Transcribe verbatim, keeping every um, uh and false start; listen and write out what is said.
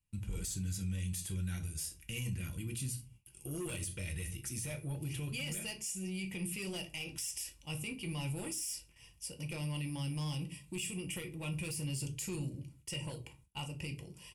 one person as a means to another's end, aren't we? Which is always bad ethics. Is that what we're talking yes, about? Yes, that's the, you can feel that angst, I think, in my voice, certainly going on in my mind. We shouldn't treat one person as a tool to help other people.